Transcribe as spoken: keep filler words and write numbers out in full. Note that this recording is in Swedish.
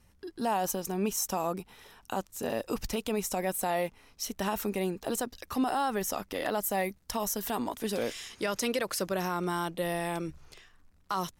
lära sig sina misstag, att uh, upptäcka misstag, att så här, shit, det här funkar inte, eller så här, komma över saker, eller att så här, ta sig framåt, förstår du? Jag tänker också på det här med uh, att